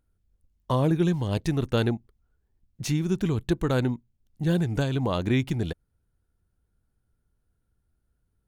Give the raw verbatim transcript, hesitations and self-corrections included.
ആളുകളെ മാറ്റിനിർത്താനും ജീവിതത്തിൽ ഒറ്റപ്പെടാനും ഞാൻ എന്തായാലും ആഗ്രഹിക്കുന്നില്ല.